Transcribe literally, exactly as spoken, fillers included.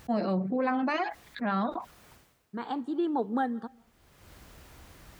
ngồi ở khu Lăng Bác đó. Mà em chỉ đi một mình thôi.